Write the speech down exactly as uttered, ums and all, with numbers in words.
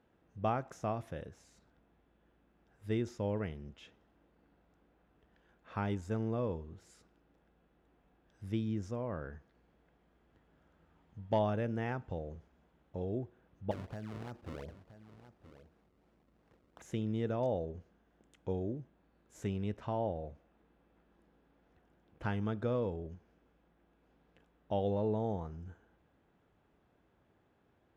Box office. This orange. Highs and lows. These are. Bought an apple. Oh, bought an apple. Seen it all. Oh, seen it all. Time ago. All alone.